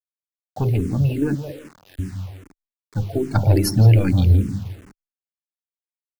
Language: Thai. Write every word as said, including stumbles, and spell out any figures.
คุณเห็นว่ามีเลือดทั้งพูดกับอลิซด้วยรอยยิ้ม